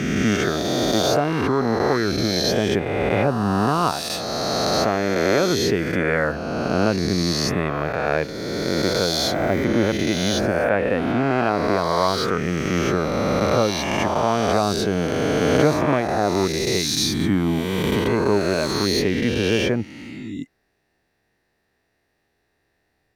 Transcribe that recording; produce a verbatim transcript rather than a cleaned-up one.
Some Jordan Warrior extension have not found the other safety there. I'm not even use his name like that because I think we have to get used to the fact that he may not be on the roster in the future because Jaquan Johnson just might have what it takes to take over that free safety position.